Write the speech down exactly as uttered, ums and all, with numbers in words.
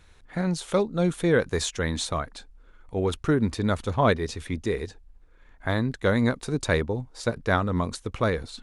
Hans felt no fear at this strange sight, or was prudent enough to hide it if he did, and, going up to the table, sat down amongst the players.